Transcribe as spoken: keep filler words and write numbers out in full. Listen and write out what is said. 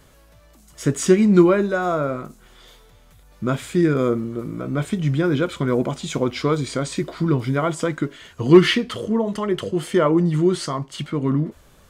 Cette série de Noël, là, euh, m'a fait, euh, m'a fait du bien, déjà, parce qu'on est reparti sur autre chose, et c'est assez cool. En général, c'est vrai que rusher trop longtemps les trophées à haut niveau, c'est un petit peu relou.